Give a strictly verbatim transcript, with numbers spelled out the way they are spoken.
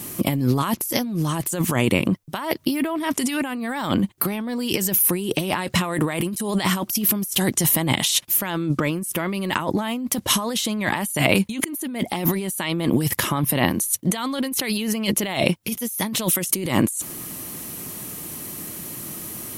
and lots and lots of writing. But you don't have to do it on your own. Grammarly is a free A I-powered writing tool that helps you from start to finish. From brainstorming an outline to polishing your essay, you can submit every assignment with confidence. Download and start using it today. It's essential for students.